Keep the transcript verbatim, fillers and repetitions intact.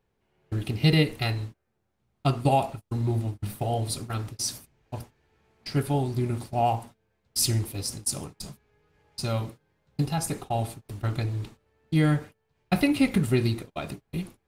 You can hit it, and a lot of removal revolves around this Shrivel, Lunar Claw, Searing Fist, and so on and so forth. So, fantastic call for the Bergen here. I think it could really go either way.